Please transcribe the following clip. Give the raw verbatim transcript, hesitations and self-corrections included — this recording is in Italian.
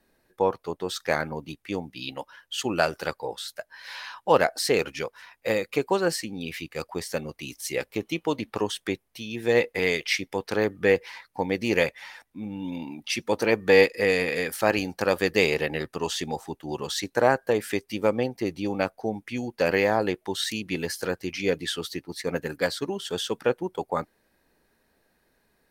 porto toscano di Piombino sull'altra costa. Ora, Sergio, eh, che cosa significa questa notizia? Che tipo di prospettive eh, ci potrebbe, come dire, mh, ci potrebbe eh, far intravedere nel prossimo futuro? Si tratta effettivamente di una compiuta, reale e possibile strategia di sostituzione del gas russo e soprattutto quanto